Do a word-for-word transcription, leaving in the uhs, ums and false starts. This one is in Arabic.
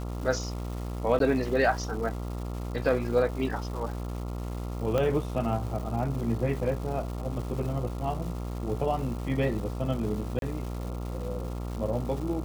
بس فهو ده بالنسبه لي احسن واحد. انت بالنسبه لك مين احسن واحد؟ والله بص، انا انا عندي بالنسبه لي ثلاثه هم التوب اللي انا بسمعهم، وطبعا في باقي، بس انا اللي بالنسبه لي آه، مروان بابلو